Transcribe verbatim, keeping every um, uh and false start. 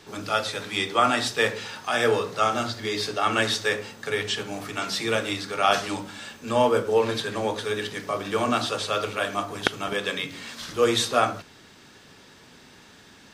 Dokumentacija dvije tisuće dvanaeste. a evo danas dvije tisuće sedamnaeste. krećemo u financiranje i izgradnju nove bolnice, novog središnjeg paviljona sa sadržajima koji su navedeni. Doista